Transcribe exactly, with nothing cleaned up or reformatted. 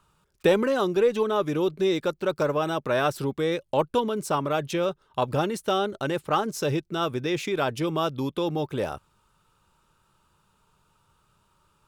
તેમણે અંગ્રેજોના વિરોધને એકત્ર કરવાના પ્રયાસરૂપે ઓટ્ટોમન સામ્રાજ્ય, અફઘાનિસ્તાન અને ફ્રાન્સ સહિતના વિદેશી રાજ્યોમાં દૂતો મોકલ્યા.